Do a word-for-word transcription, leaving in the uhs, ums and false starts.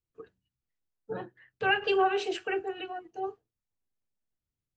তোরা কিভাবে শেষ করে ফেললি বলতো?